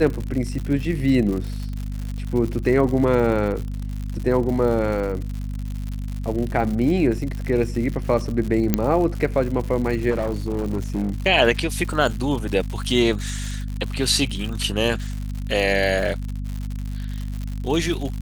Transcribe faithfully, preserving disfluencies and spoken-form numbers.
exemplo, princípios divinos. Tipo, tu tem alguma... Tu tem alguma... algum caminho, assim, que tu queira seguir pra falar sobre bem e mal, ou tu quer falar de uma forma mais geralzona, assim? Cara, aqui eu fico na dúvida, porque... É porque é o seguinte, né? É... Hoje, o,